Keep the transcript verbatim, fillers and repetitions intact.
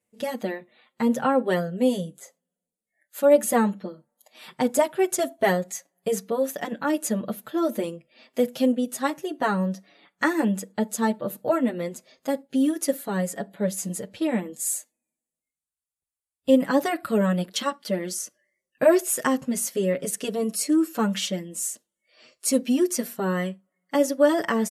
together and are well made. For example, a decorative belt is both an item of clothing that can be tightly bound and a type of ornament that beautifies a person's appearance. In other Quranic chapters, Earth's atmosphere is given two functions: to beautify as well as